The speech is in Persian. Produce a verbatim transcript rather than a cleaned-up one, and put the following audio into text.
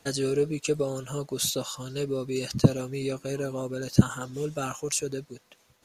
تجاربی که با آنها گستاخانه، با بی‌احترامی یا غیرقابل تحمل برخورد شده بود